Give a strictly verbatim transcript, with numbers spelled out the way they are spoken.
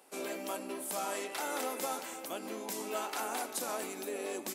Manufai ava manula ataile